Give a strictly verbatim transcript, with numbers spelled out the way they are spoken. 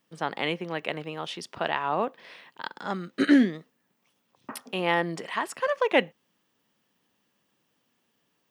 It's not anything like anything else she's put out. Um, and it has kind of like a